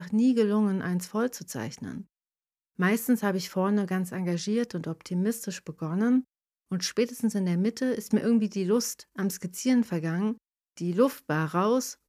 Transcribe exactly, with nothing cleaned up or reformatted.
nie gelungen, eins vollzuzeichnen. Meistens habe ich vorne ganz engagiert und optimistisch begonnen und spätestens in der Mitte ist mir irgendwie die Lust am Skizzieren vergangen, die Luft war raus